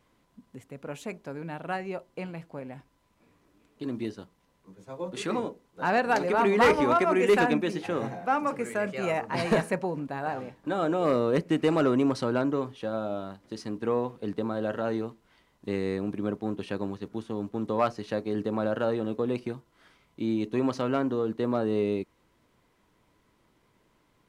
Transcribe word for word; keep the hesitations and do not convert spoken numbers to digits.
de este proyecto de una radio en la escuela. ¿Quién empieza? ¿Empezás vos? ¿Yo? A ver, dale, qué vamos, privilegio, vamos, vamos, qué privilegio que, que empiece yo. Vamos que Santi ahí hace punta, dale. No, no, este tema lo venimos hablando, ya se centró el tema de la radio, eh, un primer punto ya como se puso, un punto base ya que el tema de la radio en el colegio, y estuvimos hablando del tema de